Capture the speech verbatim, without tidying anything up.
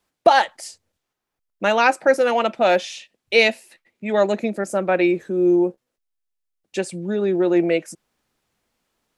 But my last person I want to push, if you are looking for somebody who just really, really makes